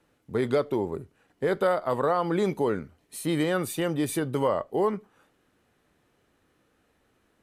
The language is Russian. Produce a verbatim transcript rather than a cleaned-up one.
боеготовый. Это Авраам Линкольн, си ви эн семьдесят два. Он